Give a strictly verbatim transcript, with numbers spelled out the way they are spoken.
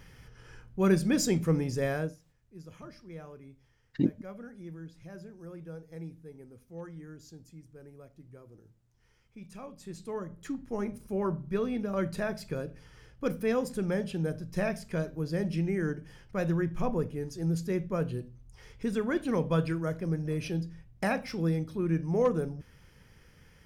What is missing from these ads is the harsh reality that Governor Evers hasn't really done anything in the four years since he's been elected governor. He touts historic two point four billion dollars tax cut, but fails to mention that the tax cut was engineered by the Republicans in the state budget. His original budget recommendations actually included more than